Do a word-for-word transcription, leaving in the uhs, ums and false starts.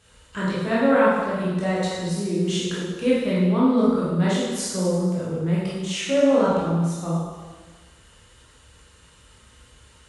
And if ever after he dared to presume she could give him one look of measured scorn that would make him shrivel up on the spot.